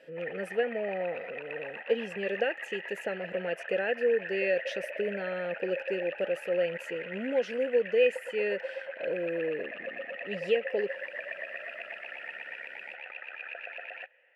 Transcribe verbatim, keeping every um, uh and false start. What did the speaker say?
назвемо різні редакції, те саме Громадське радіо, де частина колективу переселенці. Можливо, десь є колектив.